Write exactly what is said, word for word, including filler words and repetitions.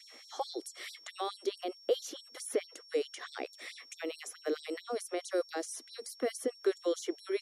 Holt, demanding an eighteen percent wage hike. Joining us on the line now is Metro Bus spokesperson Goodwill Shiburi.